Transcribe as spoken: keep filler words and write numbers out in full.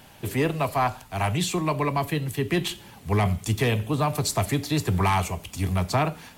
Verina fa raha misy olona mbola mahafeno fepetra mbola midika ihany koa zany fa tsy tafetotra izy dia mbola azo ampidirina tsara